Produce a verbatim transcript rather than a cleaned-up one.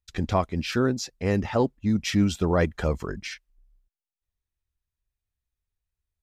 can talk insurance and help you choose the right coverage.